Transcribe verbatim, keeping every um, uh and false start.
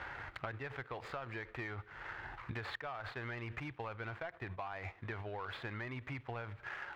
a difficult subject to discuss, and many people have been affected by divorce, and many people have